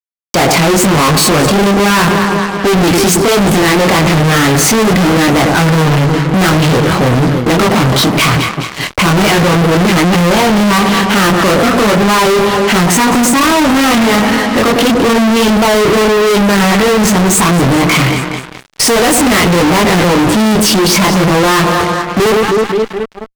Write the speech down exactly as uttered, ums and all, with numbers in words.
จะใช้สมองส่วนที่เรียกว่า limbic system ในการทำงานซึ่งทำงานแบบอารมณ์นำเหตุผลแล้วก็ความคิดค่ะทำให้อารมณ์หุนหันอย่างแรกนะคะหากโกรธก็โกรธไวหากเศร้าก็เศร้ามากนะแล้วก็คิดวนเวียนไปวนเวียนมาเรื่องซ้ำๆอย่างนี้ค่ะส่วนลักษณะเด่นด้านอารมณ์ที่ชี้ชัดเพราะว่า